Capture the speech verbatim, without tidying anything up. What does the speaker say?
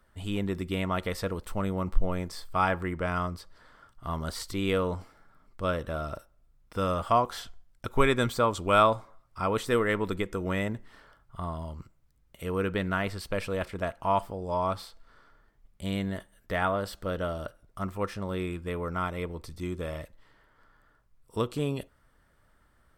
He ended the game, like I said, with twenty-one points, five rebounds, um, a steal. But uh, the Hawks acquitted themselves well. I wish they were able to get the win. Um, it would have been nice, especially after that awful loss in Dallas. But uh, unfortunately, they were not able to do that. Looking